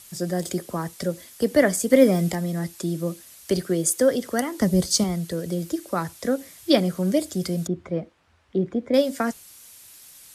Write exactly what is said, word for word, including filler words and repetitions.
dal T quattro, che però si presenta meno attivo. Per questo il quaranta per cento del T quattro viene convertito in T tre. Il T tre infatti